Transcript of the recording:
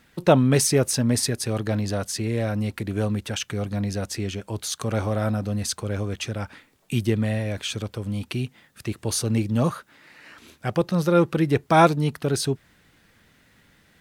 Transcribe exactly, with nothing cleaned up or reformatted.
Sú tam mesiace, mesiace organizácie a niekedy veľmi ťažké organizácie, že od skorého rána do neskorého večera ideme jak šrotovníky v tých posledných dňoch. A potom zrazu príde pár dní, ktoré sú